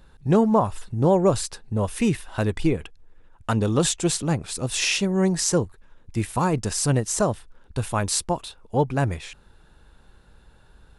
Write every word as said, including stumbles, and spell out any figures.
No moth, nor rust, nor thief had appeared, and the lustrous lengths of shimmering silk defied the sun itself to find spot or blemish.